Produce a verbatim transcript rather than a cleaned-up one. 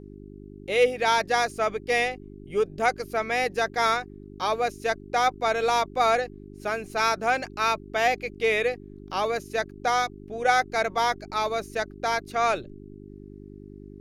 एहि राजासबकेँ युद्धक समय जकाँ आवश्यकता पड़लापर संसाधन आ पैक केर आवश्यकता पूरा करबाक आवश्यकता छल।